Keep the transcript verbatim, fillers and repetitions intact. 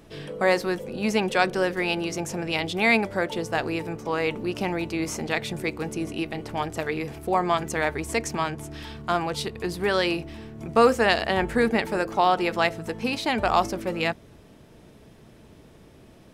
Whereas with using drug delivery and using some of the engineering approaches that we've employed, we can reduce injection frequencies even to once every four months or every six months, um, which is really both a, an improvement for the quality of life of the patient, but also for the